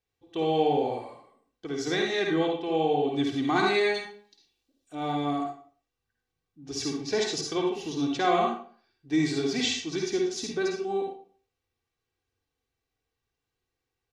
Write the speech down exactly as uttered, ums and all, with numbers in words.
то презрение, било то невнимание. А, да се отнесеш с кротост означава да изразиш позицията си без да го